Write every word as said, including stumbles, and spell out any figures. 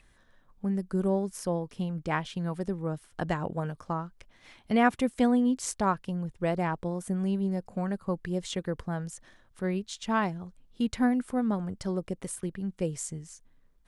when the good old soul came dashing over the roof about one o'clock, and after filling each stocking with red apples and leaving a cornucopia of sugar plums for each child, he turned for a moment to look at the sleeping faces,